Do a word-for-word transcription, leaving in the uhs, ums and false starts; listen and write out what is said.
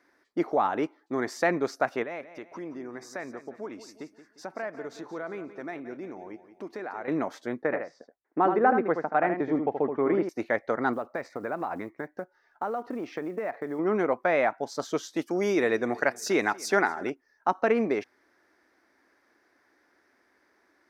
i quali, non essendo stati eletti e quindi non essendo populisti, saprebbero sicuramente meglio di noi tutelare il nostro interesse. Ma al di là di questa parentesi un po' folcloristica e tornando al testo della Wagenknecht, all'autrice l'idea che l'Unione Europea possa sostituire le democrazie nazionali appare invece